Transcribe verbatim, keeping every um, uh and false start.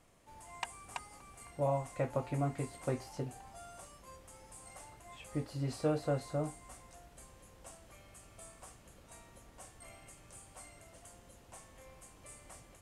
Wow, quel Pokémon que tu peux être utile. Je peux utiliser ça, ça, ça.